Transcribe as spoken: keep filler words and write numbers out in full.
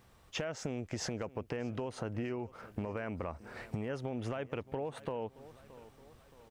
česen, ki sem ga potem dosadil novembra. In jaz bom zdaj preprosto